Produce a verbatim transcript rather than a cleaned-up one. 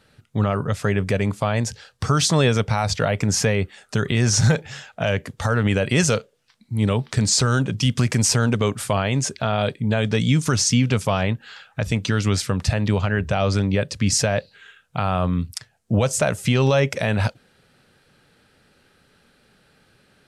We're not afraid of getting fines. Personally, as a pastor, I can say there is a part of me that is a, you know, concerned, deeply concerned about fines. Uh, now that you've received a fine, I think yours was from ten to one hundred thousand yet to be set. Um, what's that feel like? And